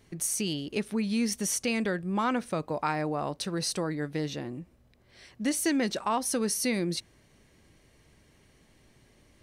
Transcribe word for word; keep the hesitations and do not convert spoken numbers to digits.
see if we use the standard monofocal I O L to restore your vision. This image also assumes